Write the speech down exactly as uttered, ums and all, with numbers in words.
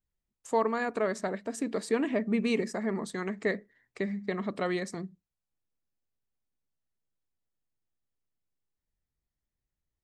forma de atravesar estas situaciones es vivir esas emociones que, que, que nos atraviesan.